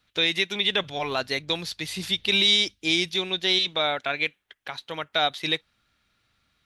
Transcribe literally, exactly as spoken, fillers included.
তো এই যে তুমি যেটা বললা যে একদম স্পেসিফিক্যালি এজ অনুযায়ী বা টার্গেট কাস্টমারটা সিলেক্ট